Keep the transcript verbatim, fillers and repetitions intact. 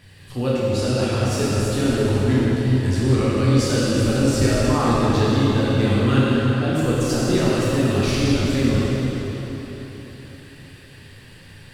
القوات المسلحة سيباستيان ليكورنو يزور الرئيس الفرنسي المعرض الجديد بعمان ألف وتسعمائة واثنين وعشرين ألفين